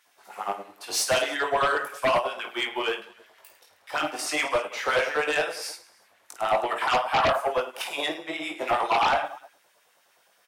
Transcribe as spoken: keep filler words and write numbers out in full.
um, to study your word, Father, that we would come to see what a treasure it is, uh, Lord, how powerful it can be in our life.